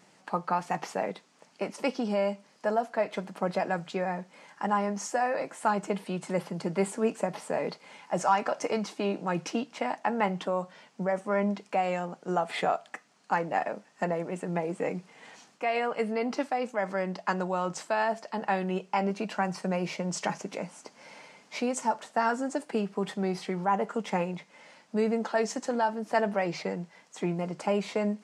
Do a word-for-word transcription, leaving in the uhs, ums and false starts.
podcast episode. It's Vicky here, the love coach of the Project Love Duo, and I am so excited for you to listen to this week's episode as I got to interview my teacher and mentor, Reverend Gail Loveshock. I know, her name is amazing. Gail is an interfaith reverend and the world's first and only energy transformation strategist. She has helped thousands of people to move through radical change, moving closer to love and celebration through meditation,